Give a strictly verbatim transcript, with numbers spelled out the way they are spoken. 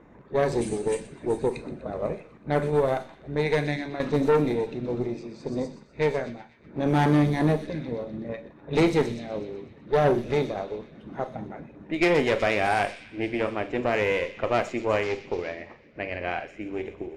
ရစေလို့တဲ့ဝတ်ဖို့ပါပါတယ်နောက်တစ်ခုကအမေရိကန်နိုင်ငံမှာကျင့်သုံးနေတဲ့ဒီမိုကရေစီစနစ်ထဲကမှမြန်မာနိုင်ငံနဲ့တင့်တော်နဲ့အလေးချိန်များကိုရယူလေ့လာဖို့ဖတ်ပန်ပါတယ်ပြီးခဲ့တဲ့ရက်ပိုင်းကနေပြီးတော့မှကျင်းပတဲ့ကမ္ဘာစီးပွားရေးဖိုရမ်နိုင်ငံတကာအစည်းအဝေးတစ်ခု